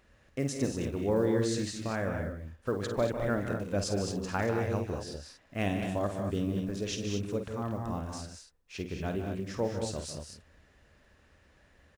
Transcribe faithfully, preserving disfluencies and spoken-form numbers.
Instantly, the warriors ceased firing, for it was quite apparent that the vessel was entirely helpless, and, far from being in a position to inflict harm upon us, she could not even control herself.